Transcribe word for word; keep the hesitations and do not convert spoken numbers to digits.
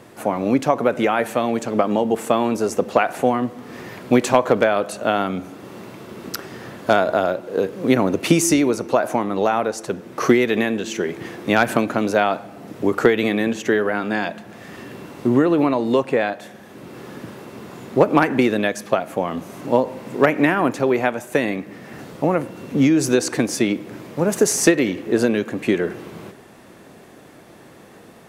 When we talk about the iPhone, we talk about mobile phones as the platform. We talk about, um, uh, uh, you know, the P C was a platform that allowed us to create an industry. The iPhone comes out, we're creating an industry around that. We really want to look at what might be the next platform. Well, right now, until we have a thing, I want to use this conceit. What if the city is a new computer?